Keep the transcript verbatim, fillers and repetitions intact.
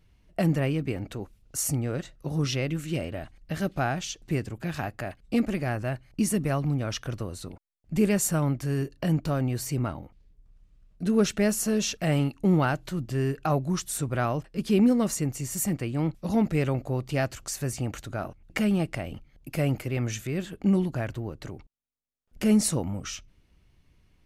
Andreia Bento. Senhor Rogério Vieira. Rapaz Pedro Carraca. Empregada Isabel Munhoz Cardoso. Direção de António Simão. Duas peças em um ato de Augusto Sobral, que em mil novecentos e sessenta e um romperam com o teatro que se fazia em Portugal. Quem é quem? Quem queremos ver no lugar do outro? Quem somos?